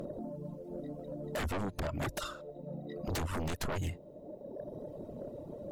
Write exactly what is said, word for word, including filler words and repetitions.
Elle va vous permettre de vous nettoyer.